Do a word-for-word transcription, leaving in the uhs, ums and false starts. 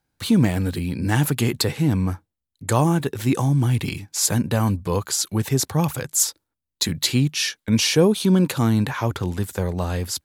humanity navigate to Him, God the Almighty sent down books with His prophets to teach and show humankind how to live their lives